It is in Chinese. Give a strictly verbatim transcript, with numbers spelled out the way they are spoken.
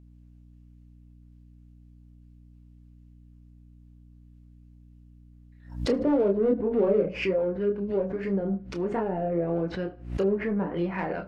对，但我觉得读博也是，我觉得读博就是能读下来的人，我觉得都是蛮厉害的。